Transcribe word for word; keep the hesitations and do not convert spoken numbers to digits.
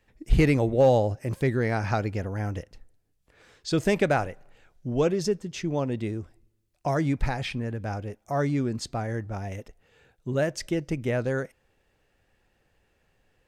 hitting a wall and figuring out how to get around it. So think about it. What is it that you want to do? Are you passionate about it? Are you inspired by it? Let's get together.